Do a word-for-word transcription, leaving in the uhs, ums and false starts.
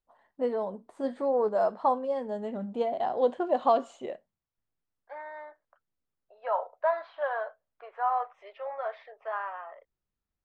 那种自助的泡面的那种店呀？我特别好奇。嗯，有，但是比较集中的是在